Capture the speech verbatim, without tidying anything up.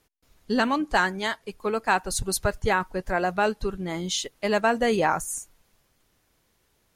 La montagna è collocata sullo spartiacque tra la Val Tournenche e la Val d'Ayas.